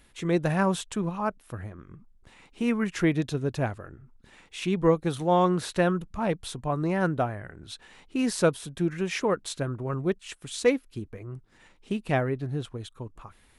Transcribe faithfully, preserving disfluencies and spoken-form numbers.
She made the house too hot for him. He retreated to the tavern. She broke his long-stemmed pipes upon the andirons. He substituted a short-stemmed one, which, for safekeeping, he carried in his waistcoat pocket.